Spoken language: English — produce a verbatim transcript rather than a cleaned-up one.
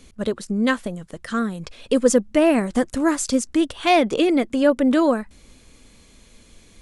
But it was nothing of the kind. It was a bear that thrust his big head in at the open door.